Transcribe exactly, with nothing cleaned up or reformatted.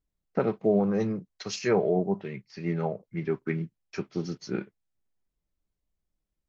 ただこう年、年を追うごとに釣りの魅力にちょっとずつ